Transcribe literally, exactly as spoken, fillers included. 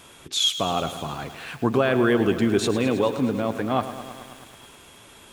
It's Spotify. We're glad we're able to do this. Elena, welcome to Mouthing Off.